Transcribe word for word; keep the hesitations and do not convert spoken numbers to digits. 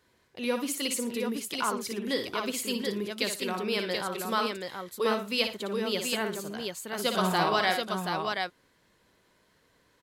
Eller jag visste liksom inte hur mycket liksom allt skulle bli. Jag visste inte hur mycket jag skulle ha med mig allt som allt. Och jag vet att jag var mesrensade. Alltså jag bara såhär, whatever.